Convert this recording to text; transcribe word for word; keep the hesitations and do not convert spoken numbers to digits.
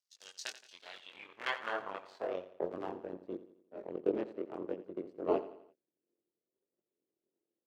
You might now might say for an unvented, uh, on a domestic unvented installation,